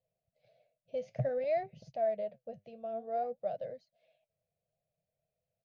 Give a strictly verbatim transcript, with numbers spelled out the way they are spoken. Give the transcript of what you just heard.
His career started with the Monroe Brothers.